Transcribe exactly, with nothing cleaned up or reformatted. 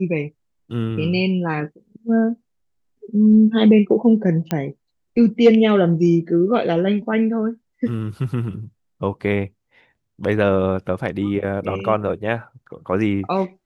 đi về. Thế Ừ. nên là cũng, ờ, cũng hai bên cũng không cần phải ưu tiên nhau làm gì, cứ gọi là loanh quanh thôi. Ừ. Ok, bây giờ tớ phải đi ờ, đón con Ok. rồi nhá. Có, có gì Ok.